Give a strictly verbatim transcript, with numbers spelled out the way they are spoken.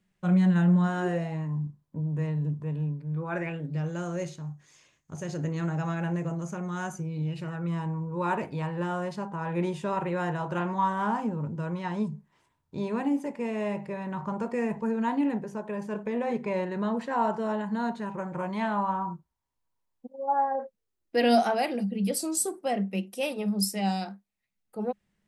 Dormía en la almohada de- del, del lugar de al, de al lado de ella. O sea, ella tenía una cama grande con dos almohadas y ella dormía en un lugar y al lado de ella estaba el grillo arriba de la otra almohada y dur- dormía ahí. Y bueno, dice que, que nos contó que después de un año le empezó a crecer pelo y que le maullaba todas las noches, ronroneaba. What? Pero a ver, los grillos son súper pequeños, o sea, ¿cómo?